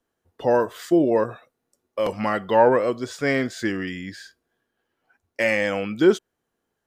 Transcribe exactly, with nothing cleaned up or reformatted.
part four of my Gara of the Sand series. And on this